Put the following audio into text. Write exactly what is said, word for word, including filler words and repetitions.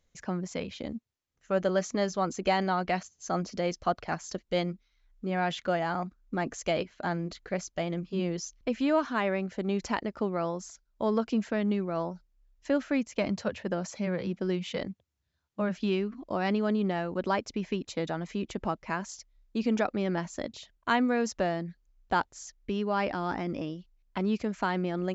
conversation. For the listeners, once again, our guests on today's podcast have been Neeraj Goyal, Mike Scaife, and Chris Bainham-Hughes. If you are hiring for new technical roles or looking for a new role, feel free to get in touch with us here at Evolution. Or if you or anyone you know would like to be featured on a future podcast, you can drop me a message. I'm Rose Byrne, that's B Y R N E, and you can find me on LinkedIn.